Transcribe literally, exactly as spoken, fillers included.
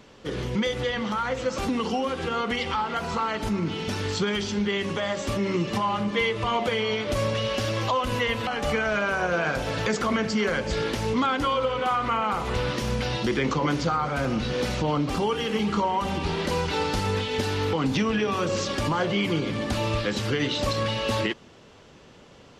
Mit dem heißesten Ruhrderby aller Zeiten zwischen den Besten von B V B und dem Volke. Es kommentiert Manolo Lama mit den Kommentaren von Poli Rincon und Julius Maldini. Es spricht